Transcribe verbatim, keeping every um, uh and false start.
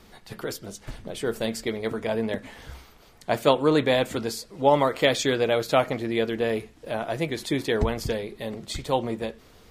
to Christmas. Not sure if Thanksgiving ever got in there. I felt really bad for this Walmart cashier that I was talking to the other day. Uh, I think it was Tuesday or Wednesday, and she told me that